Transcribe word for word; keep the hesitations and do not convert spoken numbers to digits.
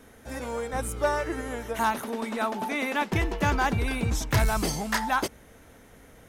وناس باردة اخويا وغيرك انت ماليش كلامهم لا